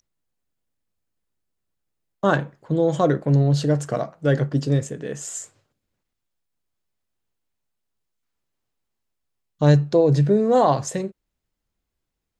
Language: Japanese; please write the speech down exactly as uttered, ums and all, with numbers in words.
はい。この春、このしがつから大学いちねん生です。あえっと、自分は専